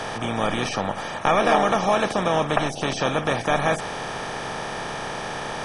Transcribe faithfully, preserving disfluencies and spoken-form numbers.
بیماری شما. اول در مورد حالتون به ما بگید که ان شاءالله بهتر هست